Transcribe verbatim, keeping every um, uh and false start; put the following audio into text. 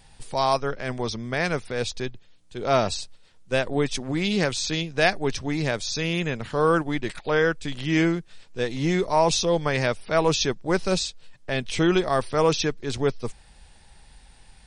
Father, and was manifested to us. That which we have seen, that which we have seen and heard, we declare to you, that you also may have fellowship with us. And truly, our fellowship is with the